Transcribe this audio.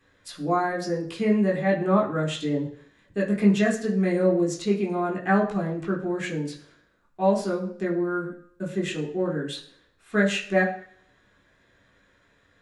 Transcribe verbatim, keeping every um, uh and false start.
wives and kin that had not rushed in, that the congested mail was taking on alpine proportions. Also, there were official orders. Fresh back